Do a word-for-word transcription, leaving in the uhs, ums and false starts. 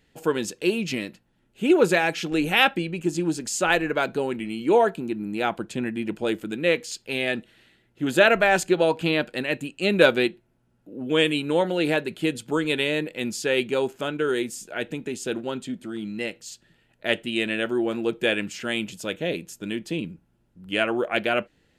from his agent, he was actually happy because he was excited about going to New York and getting the opportunity to play for the Knicks. And he was at a basketball camp, and at the end of it, when he normally had the kids bring it in and say, go Thunder, I think they said one, two, three, Knicks at the end, and everyone looked at him strange. It's like, hey, it's the new team. You gotta, I got to